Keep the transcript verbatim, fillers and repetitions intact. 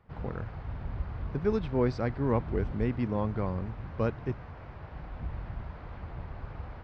corner. The village voice I grew up with may be long gone, but it